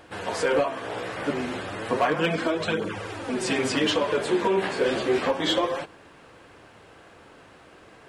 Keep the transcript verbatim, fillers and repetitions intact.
auch selber vorbeibringen könnte. Ein C N C-Shop der Zukunft, ist ja nicht wie ein Copyshop.